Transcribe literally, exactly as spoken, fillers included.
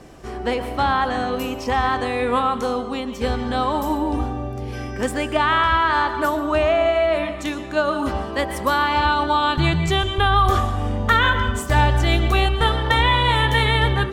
They follow each other on the wind, you know, 'cause they got nowhere to go. That's why I want you to know